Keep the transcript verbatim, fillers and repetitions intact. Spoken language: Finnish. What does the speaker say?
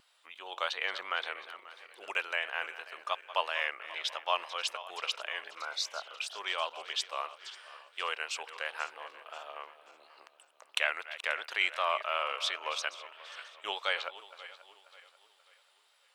julkaisi ensimmäisen uudelleen äänitetyn kappaleen niistä vanhoista kuudesta ensimmäisestä studioalbumistaan, joiden suhteen hän on äh, käynyt, käynyt riitaa äh, silloisen julkaisa,